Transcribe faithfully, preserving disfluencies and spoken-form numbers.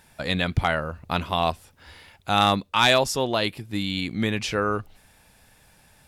in Empire on Hoth. Um, I also like the miniature